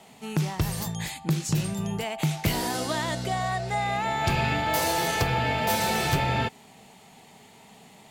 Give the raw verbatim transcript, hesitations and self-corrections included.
滲んで乾かない